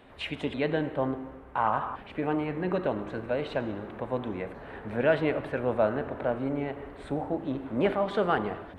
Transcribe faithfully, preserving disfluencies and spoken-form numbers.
Ćwiczyć jeden ton A, śpiewanie jednego tonu przez dwadzieścia minut powoduje wyraźnie obserwowalne poprawienie słuchu i niefałszowanie.